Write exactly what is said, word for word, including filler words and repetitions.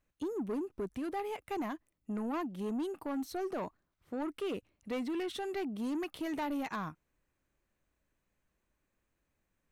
ᱤᱧ ᱵᱟᱹᱧ ᱯᱟᱹᱛᱭᱟᱹᱣ ᱫᱟᱲᱮᱭᱟᱜ ᱠᱟᱱᱟ ᱱᱚᱶᱟ ᱜᱮᱢᱤᱝ ᱠᱚᱱᱥᱳᱞ ᱫᱚ ᱯᱷᱳᱨ ᱠᱮ ᱨᱮᱡᱳᱞᱤᱭᱩᱥᱚᱱ ᱨᱮ ᱜᱮᱢ ᱮ ᱠᱷᱮᱞ ᱫᱟᱲᱮᱭᱟᱜᱼᱟ ᱾